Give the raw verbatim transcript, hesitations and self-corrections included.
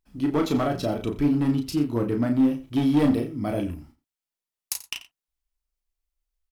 gi boche marachar to piny ne nitie gode manie gi yiende maralum.